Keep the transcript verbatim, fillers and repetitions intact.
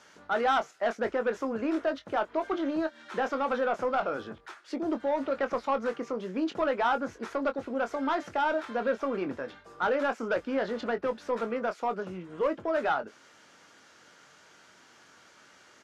Aliás, essa daqui é a versão Limited, que é a topo de linha dessa nova geração da Ranger. O segundo ponto é que essas rodas aqui são de vinte polegadas e são da configuração mais cara da versão Limited. Além dessas daqui, a gente vai ter a opção também das rodas de dezoito polegadas.